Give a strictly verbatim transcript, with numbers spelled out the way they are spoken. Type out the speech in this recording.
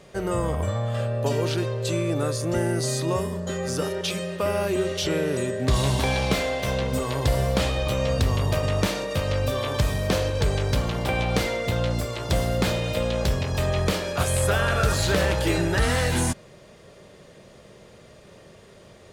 По житті нас несло, зачіпаючи дно, дно, дно, дно, дно. А зараз же кінець.